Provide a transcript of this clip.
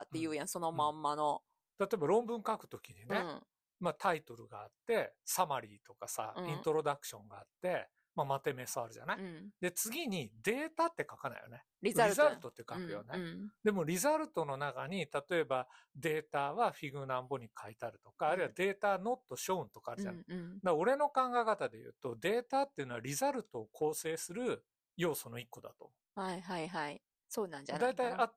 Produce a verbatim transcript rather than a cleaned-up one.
って言うやん、うん、そのまんまの。例えば論文書くときにね、うん、まあタイトルがあって、サマリーとかさ、うん、イントロダクションがあって、まあマテメスあるじゃない、うん、で、次にデータって書かないよね。リザルト。リザルトって書くよね、うんうん。でもリザルトの中に、例えばデータはフィグなんぼに書いてあるとか、うん、あるいはデータ not shown とかあるじゃん。うんうん、だから俺の考え方で言うと、データっていうのはリザルトを構成する要素の一個だと思う。はいはいはい。そうなんじゃないかな。だいたいあ